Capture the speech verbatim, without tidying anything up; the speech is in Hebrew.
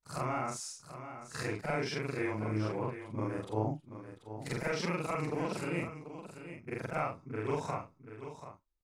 חמאס, חלקה יושבת היום במנהרות, במטרו, חלקה יושבת אחד במקומות אחרים, בקטר, בדוחה,